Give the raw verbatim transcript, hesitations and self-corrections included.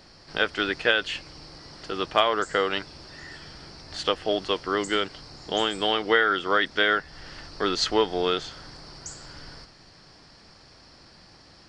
after the catch to the powder coating. Stuff holds up real good. The only, the only wear is right there where the swivel is.